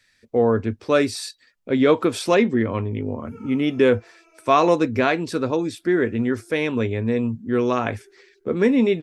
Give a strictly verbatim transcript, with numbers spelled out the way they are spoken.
or to place a yoke of slavery on anyone. You need to follow the guidance of the Holy Spirit in your family and in your life. But many need